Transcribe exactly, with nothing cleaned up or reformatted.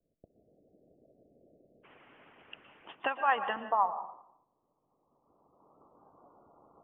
Вставай, Донбасс!